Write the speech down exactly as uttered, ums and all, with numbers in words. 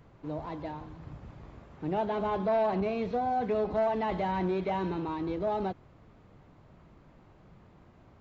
လောအတ္တမနောတဘာသောအနေသောဒုက္ခအနတ္တအနိဒာမမနေသော